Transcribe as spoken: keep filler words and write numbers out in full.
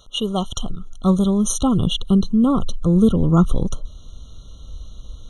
She left him, a little astonished and not a little ruffled.